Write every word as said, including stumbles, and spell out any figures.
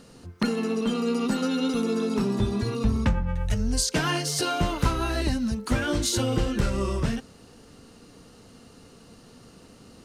And the sky's so high and the ground's so low.